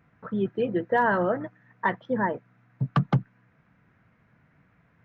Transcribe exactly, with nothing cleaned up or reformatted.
propriété de Tahaon à Pirrae.